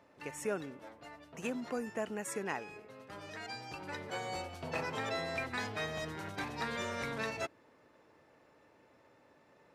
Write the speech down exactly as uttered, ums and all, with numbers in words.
Tiempo Internacional.